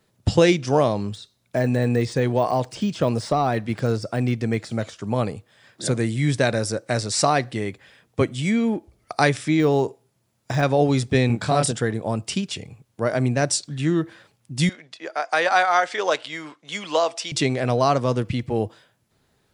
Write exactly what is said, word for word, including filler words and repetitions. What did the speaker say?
play drums, and then they say, well, I'll teach on the side because I need to make some extra money. Yeah. So they use that as a as a side gig. But you, I feel, have always been concentrating on teaching, right? I mean, that's you. Do you, I, I I feel like you you love teaching, and a lot of other people